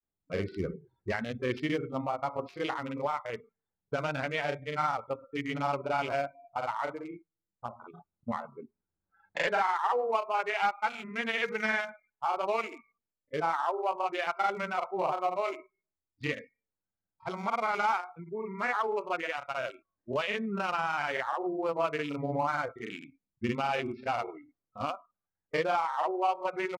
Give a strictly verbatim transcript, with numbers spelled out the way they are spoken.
هيصير يعني انت يصير لما تاخذ سلعه من واحد ثمنها مئة دينار تعطي دينار بدالها، هذا عدل؟ لا مو عدل. اذا عوض باقل من ابنه هذا ظلم، اذا عوض باقل من اخوه هذا ظلم. زين هالمره لا نقول ما يعوض باقل، وانما يعوض بالمماثل بما يساوي. ها اذا عوض